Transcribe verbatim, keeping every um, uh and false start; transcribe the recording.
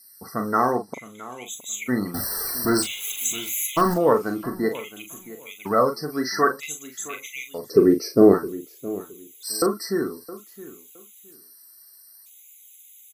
from gnarled stream was far more than could be a relatively short to reach Thorn. So too,